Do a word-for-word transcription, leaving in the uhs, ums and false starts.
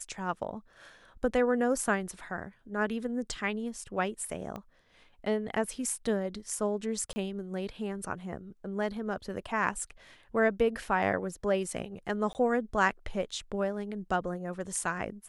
travel, but there were no signs of her, not even the tiniest white sail. And as he stood, soldiers came and laid hands on him and led him up to the cask, where a big fire was blazing and the horrid black pitch boiling and bubbling over the sides.